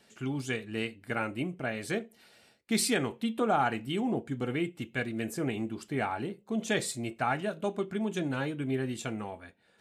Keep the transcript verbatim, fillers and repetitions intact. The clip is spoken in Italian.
escluse le grandi imprese, che siano titolari di uno o più brevetti per invenzione industriale concessi in Italia dopo il primo gennaio duemiladiciannove,